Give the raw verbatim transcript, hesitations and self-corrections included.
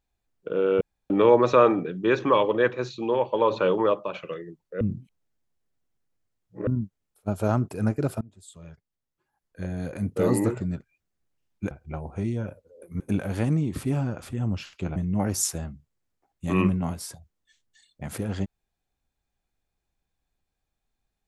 ان هو مثلا بيسمع اغنيه تحس ان هو خلاص هيقوم يقطع شرايين، فاهم؟ مم. مم. ففهمت انا كده، فهمت السؤال. آه انت فاهمني؟ قصدك ان ال- لا، لو هي الاغاني فيها فيها مشكله من نوع السام. يعني ايه من امم. نوع السام؟ يعني في اغاني